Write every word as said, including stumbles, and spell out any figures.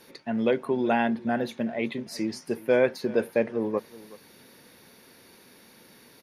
and local land management agencies defer to the federal.